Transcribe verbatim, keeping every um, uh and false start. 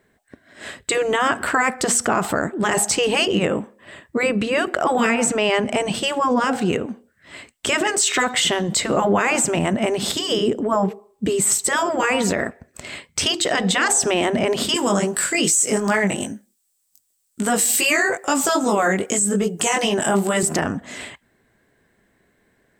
Do not correct a scoffer, lest he hate you. Rebuke a wise man, and he will love you. Give instruction to a wise man, and he will be still wiser. Teach a just man, and he will increase in learning. The fear of the Lord is the beginning of wisdom,